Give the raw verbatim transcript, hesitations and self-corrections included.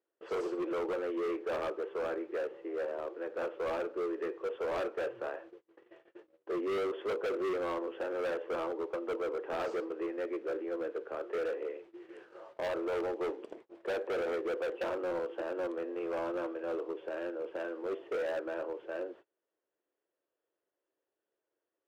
सभी लोगों ने यही कहा कि सवारी कैसी है। आपने कहा सवार को भी देखो सवार कैसा है। तो ये उस वक्त भी इमाम हुसैन अलैहिस्सलाम को कंधों पर बैठा के मदीने की गलियों में दिखाते रहे और लोगों को कहते रहे कि पहचानो हुसैन मिन्नी वाना मिनल हुसैन, हुसैन मुझसे है मैं हुसैन।